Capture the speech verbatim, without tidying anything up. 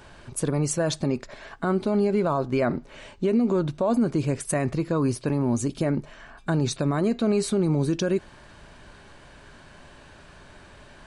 Crveni sveštenik Antonija Vivaldija, jednog od poznatih ekscentrika u istoriji muzike, a ništa manje to nisu ni muzičari